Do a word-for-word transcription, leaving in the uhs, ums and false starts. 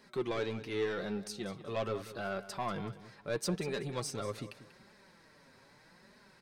good lighting gear and, you know, a lot of uh, time. Uh, it's something that he wants to know if he